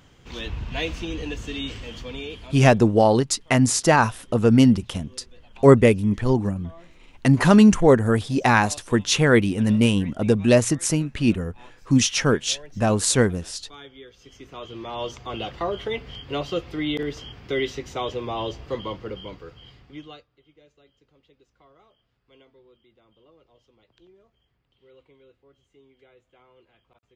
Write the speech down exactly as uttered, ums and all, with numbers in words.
With nineteen in the city and twenty-eight. He had the wallet and staff of a mendicant, or begging pilgrim, and coming toward her he asked for charity in the name of the blessed Saint Peter, whose church thou servest. Five years, sixty thousand miles on that powertrain, and also three years, thirty-six thousand miles from bumper to bumper. If you'd like, if you guys like to come check this car out, my number would be down below, and also my email. We're looking really forward to seeing you guys down at Classic